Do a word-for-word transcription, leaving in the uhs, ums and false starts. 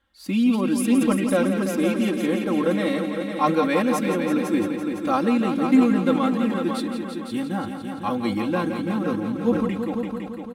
CEO resign பண்ணிட்டாருன்ற செய்தியை கேட்ட உடனே அங்க வேலை செய்யறவங்களுக்கு தலையில இடி விழுந்த மாதிரி இருந்துச்சு. ஏன்னா அவங்க எல்லாருக்குமே அவரை ரொம்ப பிடிக்கும்.